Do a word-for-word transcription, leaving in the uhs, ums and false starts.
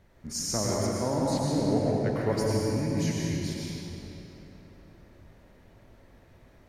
and silence once more across the industries.